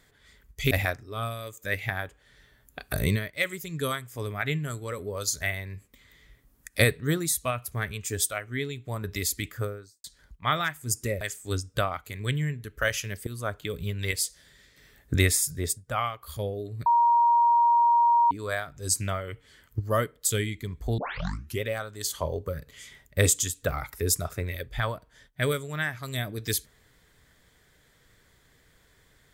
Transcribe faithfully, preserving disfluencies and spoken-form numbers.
They had love. They had, uh, you know, everything going for them. I didn't know what it was, and it really sparked my interest. I really wanted this because my life was dead. Life was dark, and when you're in depression, it feels like you're in this, this, this dark hole. You out. There's no rope so you can pull, get out of this hole, but it's just dark. There's nothing there. However, when I hung out with this